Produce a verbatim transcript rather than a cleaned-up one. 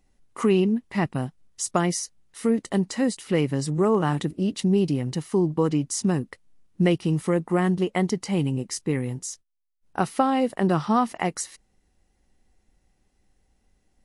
Cream, pepper, spice, fruit and toast flavors roll out of each medium to full-bodied smoke, making for a grandly entertaining experience. A five and a half x